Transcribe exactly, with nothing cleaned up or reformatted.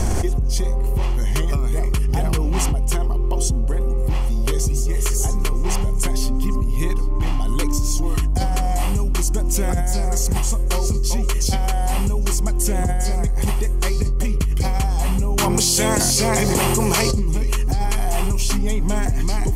Get the check, fuck a hand uh, down. I know it's my time, I bought some brand new V V S's. Yes. I know it's about time she give me head up in my Lexus. I know it's about time to smoke some O G. I know it's my time to hit that A P. I know I'ma shine, shine, and make them hate me. I know she ain't mine.